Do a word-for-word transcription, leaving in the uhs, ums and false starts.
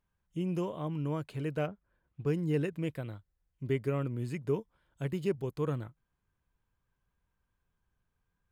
ᱤᱧ ᱫᱚ ᱟᱢ ᱱᱚᱣᱟ ᱠᱷᱮᱞᱮᱫᱟ ᱵᱟᱹᱧ ᱧᱮᱞᱮᱫ ᱢᱮ ᱠᱟᱱᱟ ᱾ ᱵᱮᱠᱜᱨᱟᱣᱩᱱᱰ ᱢᱤᱣᱡᱤᱠ ᱫᱚ ᱟᱹᱰᱤᱜᱮ ᱵᱚᱛᱚᱨᱟᱱᱟᱜ !